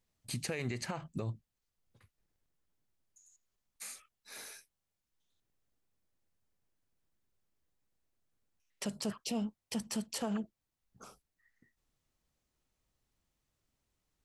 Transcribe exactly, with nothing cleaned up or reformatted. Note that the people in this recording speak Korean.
기차에 이제 차, 너. 차차차, 차차차.